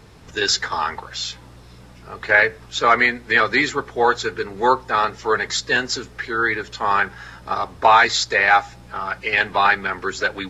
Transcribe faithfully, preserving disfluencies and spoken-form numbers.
this Congress. Okay? So, I mean, you know, these reports have been worked on for an extensive period of time uh, by staff uh, and by members that we